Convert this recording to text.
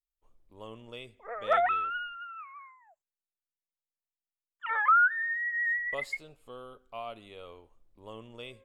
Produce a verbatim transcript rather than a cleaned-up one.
Lonely beggar. Bustin' for audio. Lonely